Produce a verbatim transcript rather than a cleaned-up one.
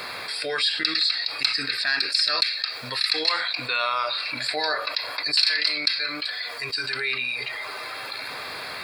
four screws into the fan itself before the before inserting them into the radiator.